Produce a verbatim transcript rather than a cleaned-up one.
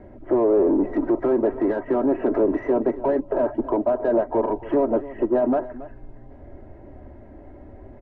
el Instituto de Investigaciones en Rendición de Cuentas y Combate a la Corrupción, así se llama,